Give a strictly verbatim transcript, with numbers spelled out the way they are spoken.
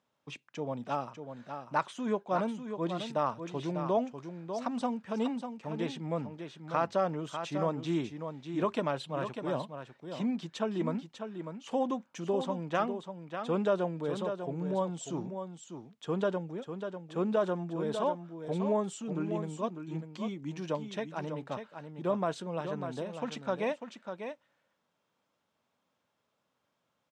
십조 원이다. 낙수 효과는, 낙수 효과는 거짓이다. 거짓이다. 조중동, 조중동 삼성편인 삼성 경제신문, 경제신문 가짜뉴스 가짜 진원지, 진원지 이렇게 말씀을 이렇게 하셨고요. 말씀하셨고요. 김기철님은, 김기철님은 소득 주도 성장, 주도 성장 전자정부에서, 전자정부에서 공무원 수, 공무원 수 전자정부요? 전자정부, 전자정부에서, 전자정부에서 공무원 수 늘리는 수 것 늘리는 인기 것, 위주 정책 인기 아닙니까? 정책 아닙니까? 이런 말씀을 이런 하셨는데 말씀을 솔직하게, 솔직하게